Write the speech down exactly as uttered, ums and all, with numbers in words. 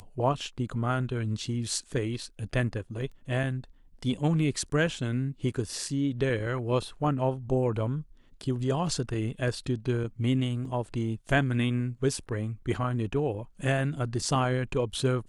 watched the commander-in-chief's face attentively, and the only expression he could see there was one of boredom, curiosity as to the meaning of the feminine whispering behind the door, and a desire to observe